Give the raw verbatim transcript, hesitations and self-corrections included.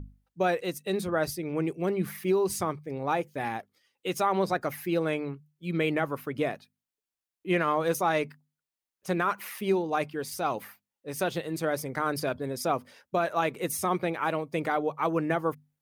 But it's interesting when you, when you feel something like that, it's almost like a feeling you may never forget. You know, it's like to not feel like yourself. It's such an interesting concept in itself, but like, it's something I don't think I will, I will never